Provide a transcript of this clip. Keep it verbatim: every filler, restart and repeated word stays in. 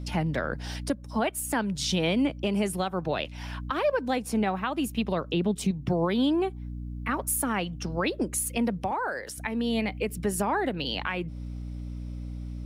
bartender to put some gin in his Loverboy. I would like to know how these people are able to bring outside drinks into bars. I mean, it's bizarre to me. I